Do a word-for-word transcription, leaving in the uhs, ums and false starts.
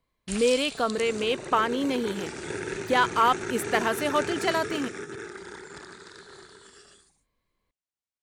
میرے کمرے میں پانی نہیں ہے! کیا آپ اس طرح سے ہوٹل چلاتے ہیں؟